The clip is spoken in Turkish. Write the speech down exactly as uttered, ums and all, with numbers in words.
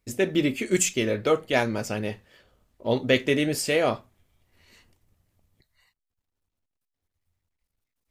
Bizde bir iki üç gelir. Dört gelmez hani. O, beklediğimiz şey o.